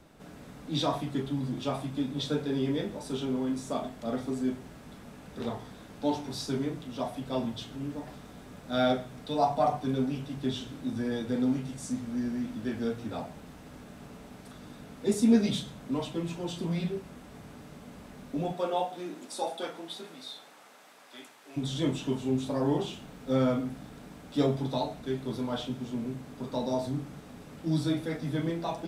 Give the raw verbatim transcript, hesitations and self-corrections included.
e já fica tudo, já fica instantaneamente, ou seja, não é necessário estar a fazer, perdão, pós-processamento, já fica ali disponível. Uh, toda a parte de analíticas, de, de analytics e de, de identidade. Em cima disto, nós podemos construir uma panóplia de software como serviço. Okay? Um dos exemplos que eu vos vou mostrar hoje, uh, que é o portal, okay? Que é a coisa mais simples do mundo, o portal da Azure, usa efetivamente a A P